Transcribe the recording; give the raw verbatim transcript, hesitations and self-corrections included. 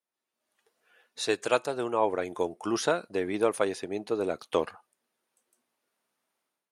Se trata de una obra inconclusa debido al fallecimiento del actor.